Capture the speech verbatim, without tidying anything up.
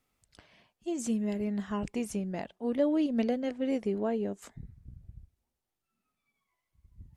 Izimer inehheṛ-d izimer, ula wi yemlan abrid i wayeḍ.